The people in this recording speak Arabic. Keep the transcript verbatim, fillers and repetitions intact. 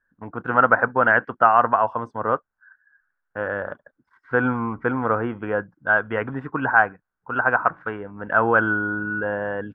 من كتر ما انا بحبه انا عدته بتاع اربع او خمس مرات. آه، فيلم فيلم رهيب بجد، آه، بيعجبني فيه كل حاجه، كل حاجه حرفيا، من اول آه،